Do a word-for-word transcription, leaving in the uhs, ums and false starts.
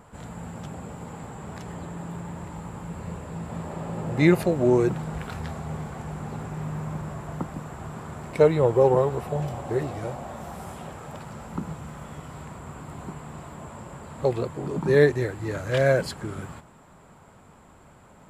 Beautiful wood. Cody, you want to roll her over for me? There you go. Hold it up a little. There, there. Yeah, that's good.